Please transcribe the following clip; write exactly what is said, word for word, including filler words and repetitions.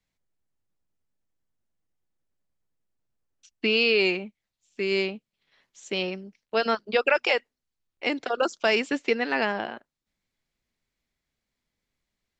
Sí, sí, sí. Bueno, yo creo que en todos los países tienen la,